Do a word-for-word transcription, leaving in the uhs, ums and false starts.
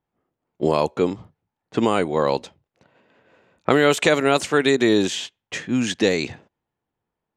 Welcome to my world. I'm your host, Kevin Rutherford. It is Tuesday,